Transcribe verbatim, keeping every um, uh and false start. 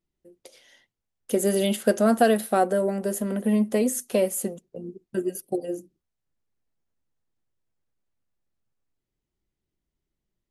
Porque às vezes a gente fica tão atarefada ao longo da semana que a gente até esquece de fazer as coisas.